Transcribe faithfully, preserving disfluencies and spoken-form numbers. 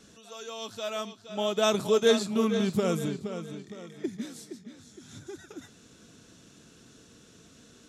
روزای آخرم مادر خودش نون میپزه.